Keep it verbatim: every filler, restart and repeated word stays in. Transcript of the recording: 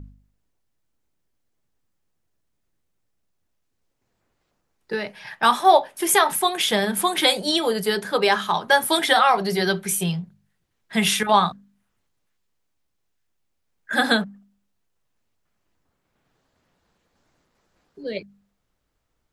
对，然后就像《封神》，《封神一》我就觉得特别好，但《封神二》我就觉得不行，很失望。对，